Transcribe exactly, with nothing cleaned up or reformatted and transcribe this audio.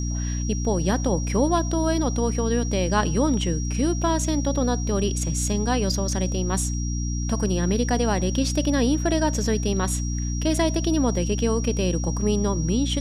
一方、野党共和党への投票予定が よんじゅうきゅうパーセント となっており、接戦が予想されています。特にアメリカでは歴史的なインフレが続いています。経済的にも打撃を受けている国民の民主